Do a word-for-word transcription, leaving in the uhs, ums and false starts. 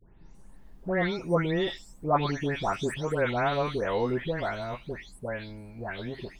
เพราะฉะนั้นวันนี้เราโมดิฟิวสามสิบเท่าเดิมนะแล้วเดี๋ยวรีเพื่อนหลังนะฝึกเป็นอย่างละยี่สิบ